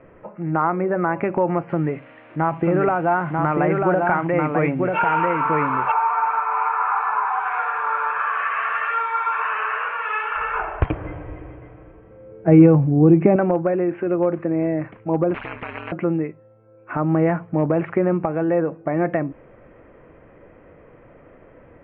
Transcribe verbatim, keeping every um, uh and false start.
నా మీద నాకే కోపం వస్తుంది. నా పేరు లాగా నా లైఫ్ కూడా కామెడీ అయిపోయింది కూడా కామెడీ అయిపోయింది అయ్యో ఊరికైనా మొబైల్ ఇసురు కొడితేనే మొబైల్ అట్లుంది. అమ్మయ్య మొబైల్ స్క్రీన్ ఏం పగలలేదు, పైన టెంప్